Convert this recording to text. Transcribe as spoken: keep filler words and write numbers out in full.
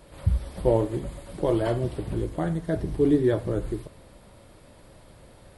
φόβοι, πολέμου και τα λοιπά, είναι κάτι πολύ διαφορετικό.